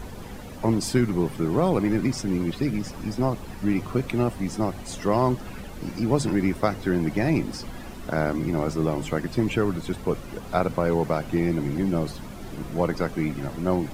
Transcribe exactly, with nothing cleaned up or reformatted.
unsuitable for the role. I mean, at least in the English league, he's, he's not really quick enough, he's not strong, he wasn't really a factor in the games, um, you know, as a lone striker. Tim Sherwood has just put Adebayor back in. I mean, who knows what exactly, you know, no